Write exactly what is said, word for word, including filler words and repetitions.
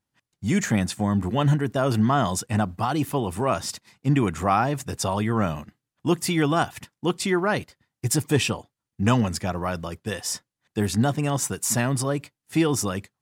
You transformed one hundred thousand miles and a body full of rust into a drive that's all your own. Look to your left. Look to your right. It's official. No one's got a ride like this. There's nothing else that sounds like, feels like,